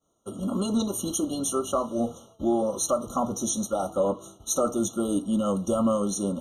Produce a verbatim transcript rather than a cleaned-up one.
You know, maybe in the future, Games Workshop will will start the competitions back up, start those great, you know, demos and